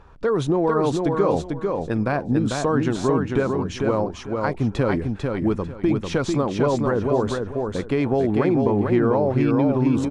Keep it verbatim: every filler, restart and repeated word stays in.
There was nowhere, there was else, nowhere to else to go, and that new that Sergeant rode devilish. devilish. Well, I can tell you, I can tell you with a big with chestnut, chestnut well-bred horse, horse that gave old that Rainbow, Rainbow here all he knew to lose.